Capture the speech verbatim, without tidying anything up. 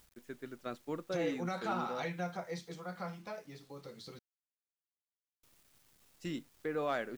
Se teletransporta. Sí, y una caja, hay una ca es, es una cajita y es un botón. Esto... Sí, pero a ver,